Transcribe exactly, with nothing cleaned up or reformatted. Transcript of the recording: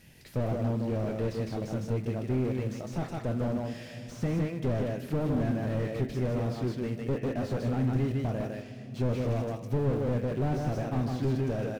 för att någon gör det som kallas en degraderingsattack, där någon sänker från en krypterad anslutning, alltså en angripare gör så att vår webbläsare ansluter